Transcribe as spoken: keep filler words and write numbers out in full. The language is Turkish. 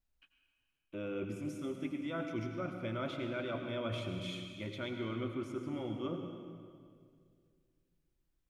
Ee, bizim sınıftaki diğer çocuklar fena şeyler yapmaya başlamış. Geçen görme fırsatım oldu.